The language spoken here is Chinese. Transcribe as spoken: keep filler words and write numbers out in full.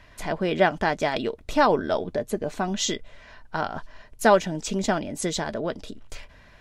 才会让大家有跳楼的这个方式，呃，造成青少年自杀的问题。